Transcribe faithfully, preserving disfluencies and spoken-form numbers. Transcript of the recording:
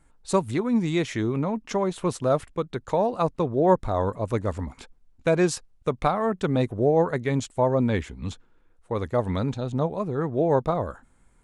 So viewing the issue, no choice was left but to call out the war power of the government. That is, the power to make war against foreign nations, for the government has no other war power.